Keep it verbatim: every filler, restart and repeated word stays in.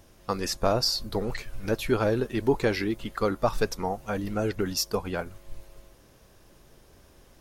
Un espace, donc, naturel et bocagé qui colle parfaitement à l'image de l'historial.